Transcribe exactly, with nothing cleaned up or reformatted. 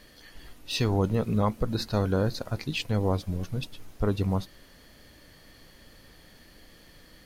Сегодня нам предоставляется отличная возможность продемонстрировать